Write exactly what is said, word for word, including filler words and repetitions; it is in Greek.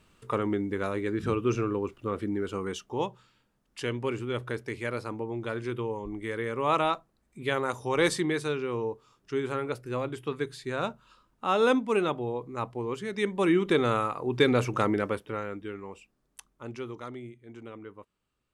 Κάνω με την δεκάδα γιατί θεωρώ τόσο είναι ο λόγος που τον αφήνει μέσα ο Βεσκό και δεν μπορείς ούτε να βγάλεις τεχιάρα σαν πόπον καλή και τον Γκερέρο, άρα για να χωρέσει μέσα και ο, και ο ίδιος αναγκαστικά βάλει στο δεξιά, αλλά δεν μπορεί να, απο, να αποδώσει γιατί δεν μπορεί ούτε να, ούτε να σου κάνει να πάει στον εναντίον ενός. Αν και το κάνει, δεν να κάνει